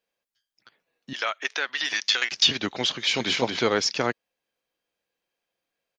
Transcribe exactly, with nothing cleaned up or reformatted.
Il a établi les directives de construction des forteresses caractéristiques.